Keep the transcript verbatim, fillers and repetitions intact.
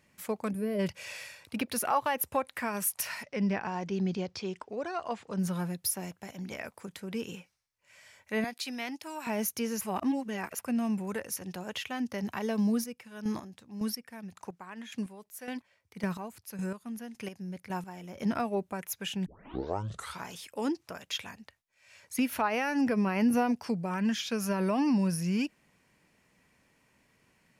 Funk und Welt. Die gibt es auch als Podcast in der A R D-Mediathek oder auf unserer Website bei m d r kultur punkt d e. Rinascimento heißt dieses Wort. Ausgenommen wurde es in Deutschland, denn alle Musikerinnen und Musiker mit kubanischen Wurzeln, die darauf zu hören sind, leben mittlerweile in Europa zwischen Frankreich und Deutschland. Sie feiern gemeinsam kubanische Salonmusik.